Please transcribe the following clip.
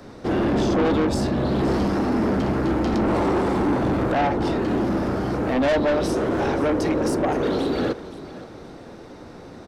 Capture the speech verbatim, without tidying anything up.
shoulders, back, and elbows. Rotate the spine.